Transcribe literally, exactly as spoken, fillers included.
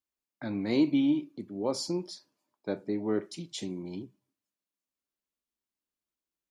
And maybe it wasn't that they were teaching me.